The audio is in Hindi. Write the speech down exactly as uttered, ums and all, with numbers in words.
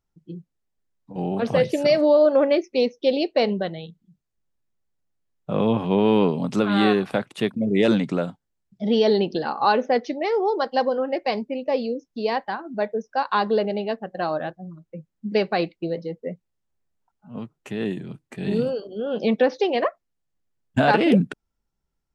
ओ और भाई सच में साहब। वो उन्होंने स्पेस के लिए पेन बनाई। ओहो, मतलब ये हाँ, फैक्ट चेक में रियल निकला। रियल निकला। और सच में वो मतलब उन्होंने पेंसिल का यूज किया था, बट उसका आग लगने का खतरा हो रहा था वहां पे ग्रेफाइट की वजह से। Okay okay. हम्म, इंटरेस्टिंग है ना, अरे काफी।